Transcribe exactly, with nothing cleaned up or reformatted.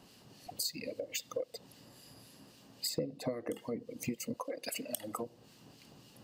Let's see, I've actually got the same target point but viewed from quite a different angle.